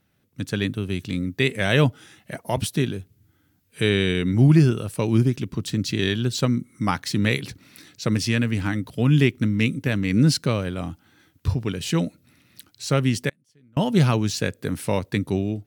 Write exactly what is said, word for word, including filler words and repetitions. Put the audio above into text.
med talentudviklingen, det er jo at opstille øh, muligheder for at udvikle potentiale som maksimalt. Så man siger, når vi har en grundlæggende mængde af mennesker eller population, så er vi i stand til, når vi har udsat dem for den gode